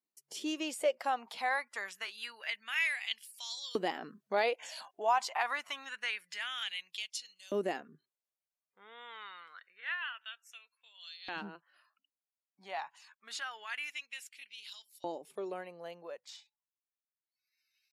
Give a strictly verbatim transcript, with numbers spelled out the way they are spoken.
T V sitcom characters that you admire and follow them, right? Watch everything that they've done and get to know them. Mm, yeah, that's so cool. Yeah. Yeah. Michelle, why do you think this could be helpful for learning language?